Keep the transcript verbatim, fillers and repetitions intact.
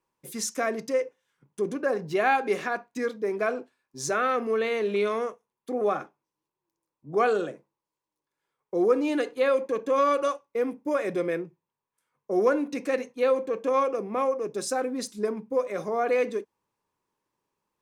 fiscalité to duɗal jaaɓe hattirde ngal Jean Moulin Lyon trois golle o wonino ƴewtotoɗo impôt et domaine o wonti kadi ƴewtotoɗo mawɗo to service l'impôt e hoorejo